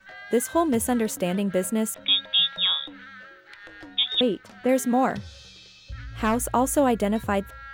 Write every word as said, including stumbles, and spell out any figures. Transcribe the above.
This whole misunderstanding business. Wait, there's more. House also identified